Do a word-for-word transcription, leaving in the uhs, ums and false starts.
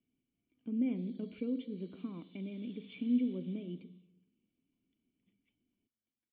A man approached the car and an exchange was made.